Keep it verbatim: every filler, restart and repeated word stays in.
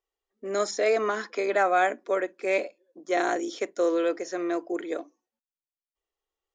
No sé más qué grabar porque ya dije todo lo que se me ocurrió.